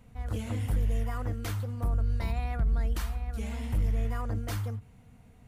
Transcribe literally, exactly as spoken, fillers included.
Yeah. Put it on and make him wanna marry me. Yeah. Put it on and make him